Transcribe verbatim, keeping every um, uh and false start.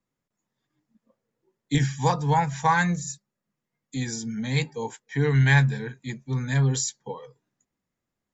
If what one finds is made of pure matter, it will never spoil.